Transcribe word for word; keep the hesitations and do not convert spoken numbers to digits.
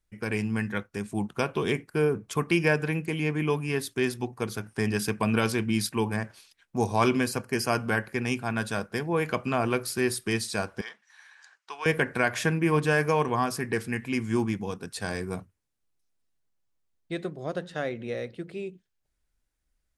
एक अरेंजमेंट रखते हैं फूड का, तो एक छोटी गैदरिंग के लिए भी लोग ये स्पेस बुक कर सकते हैं। जैसे पंद्रह से बीस लोग हैं, वो हॉल में सबके साथ बैठ के नहीं खाना चाहते, वो एक अपना अलग से स्पेस चाहते हैं। तो वो एक अट्रैक्शन भी हो जाएगा और वहां से डेफिनेटली व्यू भी बहुत अच्छा आएगा। ये तो बहुत अच्छा आइडिया है, क्योंकि